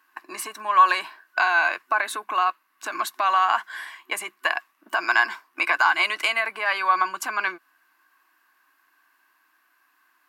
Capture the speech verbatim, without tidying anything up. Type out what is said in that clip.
Niin sit mulla oli ää, pari suklaa, semmoista palaa ja sitten tämmönen, mikä tää on, ei nyt energiajuoma, mutta semmonen